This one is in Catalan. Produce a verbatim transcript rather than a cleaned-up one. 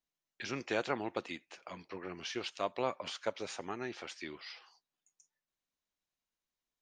És un teatre molt petit, amb programació estable els caps de setmana i festius.